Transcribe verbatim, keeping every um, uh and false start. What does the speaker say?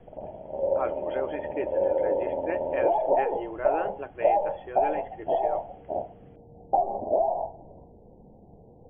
Als museus inscrits en el registre els és lliurada l'acreditació de la inscripció.